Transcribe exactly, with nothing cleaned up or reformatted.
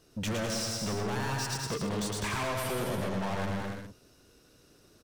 dress the last but most powerful of our modern